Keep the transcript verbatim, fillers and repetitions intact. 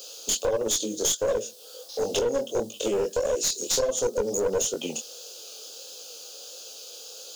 Spaarbestuurder skryf, om dringend optrede te eis. Excelsior inwoners verdien